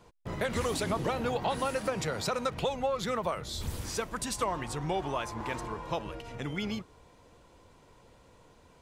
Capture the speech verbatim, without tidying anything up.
Introducing a brand new online adventure set in the Clone Wars universe. Separatist armies are mobilizing against the Republic, and we need...